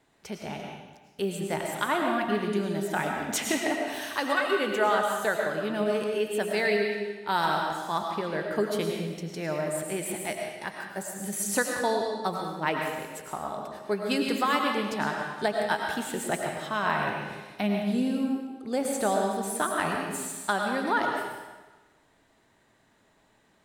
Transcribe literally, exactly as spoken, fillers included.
today is this. I want you to do an assignment. I want you to draw a circle. You know, it, it's a very uh, popular coaching thing to do. Is is a, a, a, the circle of life, it's called, where you divide it into like uh, pieces like a pie, and you list all the sides of your life.